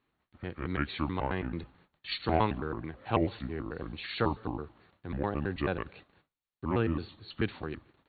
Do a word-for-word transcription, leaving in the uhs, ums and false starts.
It makes your mind stronger and healthier and sharper and more energetic. It really is it's good for you.